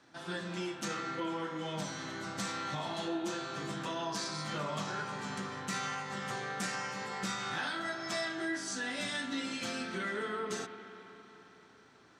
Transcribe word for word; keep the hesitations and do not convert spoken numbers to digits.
Beneath the boardwalk, hall with the boss's daughter. I remember Sandy girl.